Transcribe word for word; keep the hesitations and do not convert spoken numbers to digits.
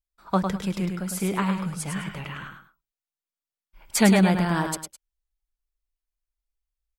어떻게 될 것을 알고자 하더라. 저녁마다